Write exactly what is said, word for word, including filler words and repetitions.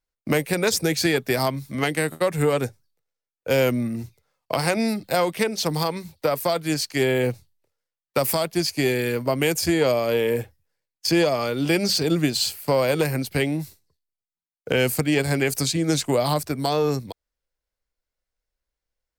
Man kan næsten ikke se, at det er ham, men man kan godt høre det. Øhm, og han er jo kendt som ham, der faktisk, øh, der faktisk øh, var med til at, øh, til at lænse Elvis for alle hans penge. Øh, fordi at han efter sigende skulle have haft et meget...